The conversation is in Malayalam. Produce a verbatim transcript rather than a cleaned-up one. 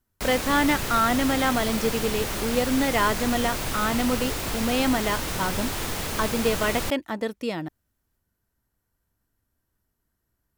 പ്രധാന ആനമല മലഞ്ചെരിവിലെ ഉയർന്ന രാജമല ആനമുടി ഉമയമല ഭാഗം അതിന്റെ വടക്കൻ അതിർത്തിയാണ്.